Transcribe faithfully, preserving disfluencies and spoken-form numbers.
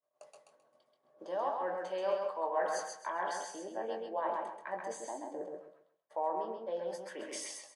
The upper tail coverts are silvery white at the center, forming pale streaks.